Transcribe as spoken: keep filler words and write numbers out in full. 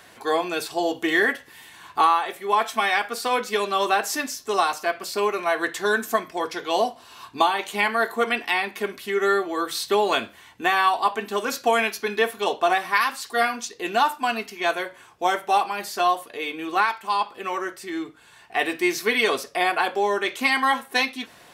grown this whole beard. Uh, if you watch my episodes, you'll know that since the last episode and I returned from Portugal, my camera equipment and computer were stolen. Now, up until this point, it's been difficult, but I have scrounged enough money together where I've bought myself a new laptop in order to edit these videos. And I borrowed a camera. Thank you.